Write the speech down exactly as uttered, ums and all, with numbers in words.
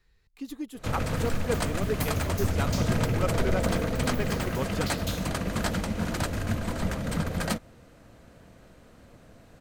কিছু কিছু ছাত্রছাত্রীরা যেভাবে ক্যাম্পাসের চারপাশে নোংরা ফেলে রাখে সেটা কিন্তু লজ্জাজনক।